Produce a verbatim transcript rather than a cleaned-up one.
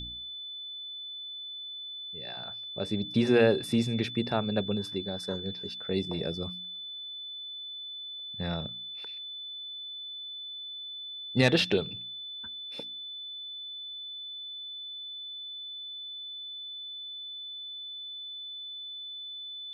Ja, was sie diese Season gespielt haben in der Bundesliga, ist ja wirklich crazy. Also, ja. Ja, das stimmt.